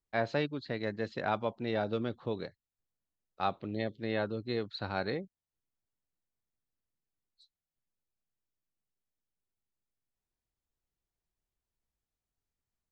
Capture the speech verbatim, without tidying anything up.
ऐसा ही कुछ है क्या, जैसे आप अपनी यादों में खो गए, आपने अपने यादों के सहारे।